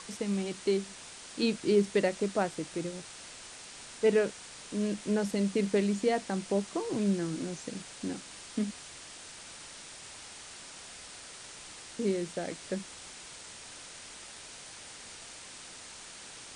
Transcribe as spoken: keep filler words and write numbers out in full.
se mete y, y espera que pase, pero, pero n- no sentir felicidad tampoco, uy, no, no sé, no. Sí, exacto.